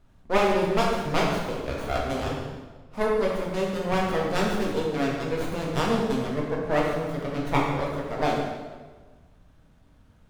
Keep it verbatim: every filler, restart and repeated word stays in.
While it is much to meditate a club man, hopeless of making one so dumply ignorant understand anything of the proportions of the metaphors of the lake.